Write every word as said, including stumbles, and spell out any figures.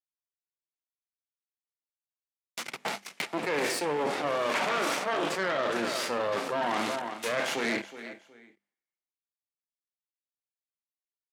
Okay, so uh, part, of, part of the Terra is uh, gone. They actually